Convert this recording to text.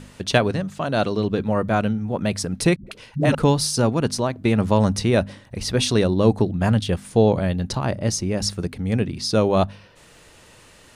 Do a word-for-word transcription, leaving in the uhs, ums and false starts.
chat with him, find out a little bit more about him, what makes him tick, and of course uh, what it's like being a volunteer, especially a local manager for an entire S E S for the community. So uh,